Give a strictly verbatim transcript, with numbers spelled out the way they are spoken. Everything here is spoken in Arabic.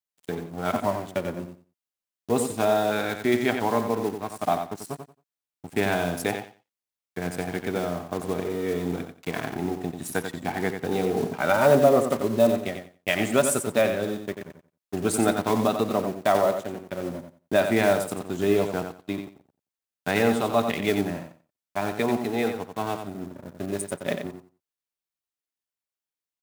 يعرفوا شغالين. بص ففي في حوارات برضو بتأثر على القصة وفيها سحر فيها سحر كده قصده ايه انك يعني ممكن تستكشف في حاجات تانية والعالم بقى مفتوح قدامك يعني يعني مش بس قتال هذه الفكرة مش بس انك هتقعد بقى تضرب وبتاع واكشن والكلام ده لا فيها استراتيجية وفيها تخطيط فهي ان شاء الله تعجبنا يعني كده ممكن ايه نحطها في الليستة بتاعتنا.